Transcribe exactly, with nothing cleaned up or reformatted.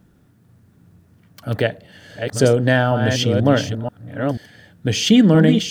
Okay, so now machine learning. Machine learning